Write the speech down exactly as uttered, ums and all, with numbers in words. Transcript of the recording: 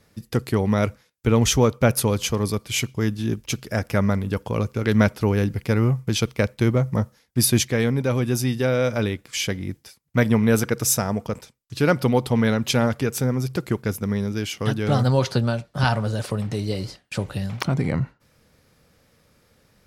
így tök jó, mert például most volt Petzold sorozat, és akkor így csak el kell menni gyakorlatilag, egy metró jegybe kerül, vagyis hát kettőbe, mert vissza is kell jönni, de hogy ez így elég segít megnyomni ezeket a számokat. Úgyhogy nem tudom, otthon miért nem csinálnak ilyet, szerintem ez egy tök jó kezdeményezés. Hát hogy pláne most, hogy már háromezer forint egy jegy sok helyen. Hát igen.